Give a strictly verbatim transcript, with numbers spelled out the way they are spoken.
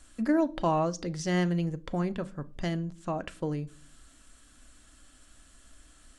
The girl paused, examining the point of her pen thoughtfully.